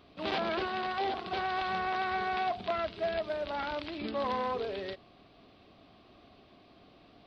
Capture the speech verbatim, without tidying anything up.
Pa' que vean mi more.